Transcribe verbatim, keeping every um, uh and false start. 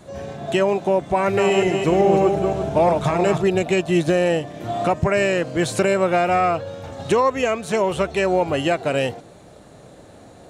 कि उनको पानी, दूध और खाने पीने की चीज़ें, कपड़े, बिस्तरे वगैरह जो भी हमसे हो सके वो मुहैया करें।